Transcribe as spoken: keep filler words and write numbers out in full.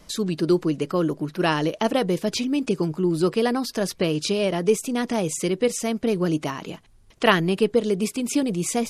Subito dopo il decollo culturale avrebbe facilmente concluso che la nostra specie era destinata a essere per sempre egualitaria, tranne che per le distinzioni di sesso